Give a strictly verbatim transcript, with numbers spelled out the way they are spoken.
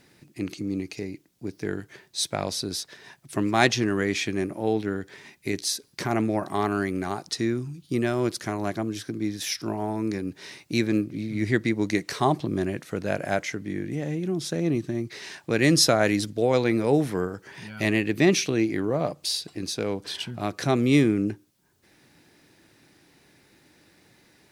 and communicate with their spouses. From my generation and older, it's kind of more honoring not to, you know, it's kind of like, I'm just going to be strong. And even you hear people get complimented for that attribute. Yeah, you don't say anything, but inside he's boiling over, yeah. and it eventually erupts. And so uh, commune